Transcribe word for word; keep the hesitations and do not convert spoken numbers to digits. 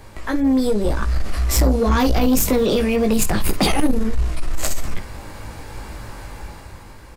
Amelia, so why are you stealing everybody's stuff?